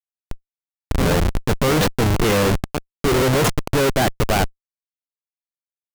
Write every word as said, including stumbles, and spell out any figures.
The first thing is, let's go back to that.